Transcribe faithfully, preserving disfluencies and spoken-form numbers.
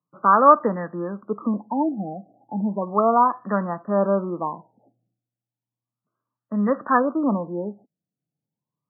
A follow-up interview between Ángel and his abuela, Doña Tere Rivas. In this part of the interview,